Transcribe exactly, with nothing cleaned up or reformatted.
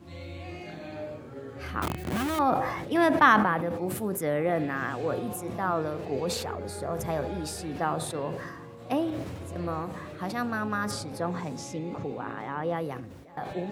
好，然后因为爸爸的不负责任啊，我一直到了国小的时候才有意识到说，哎，怎么好像妈妈始终很辛苦啊，然后要养呃五